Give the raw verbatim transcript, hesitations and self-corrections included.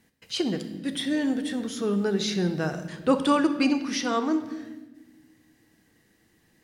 Şimdi bütün bütün bu sorunlar ışığında doktorluk benim kuşağımın